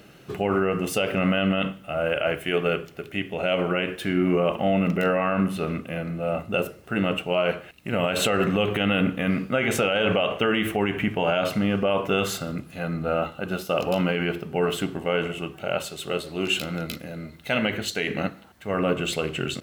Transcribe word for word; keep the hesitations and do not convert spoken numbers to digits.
supporter of the Second Amendment. I, I feel that, that people have a right to uh, own and bear arms, and, and uh, that's pretty much why, you know, I started looking, and, and like I said, I had about thirty, forty people ask me about this, and, and uh, I just thought, well, maybe if the Board of Supervisors would pass this resolution and, and kind of make a statement to our legislatures.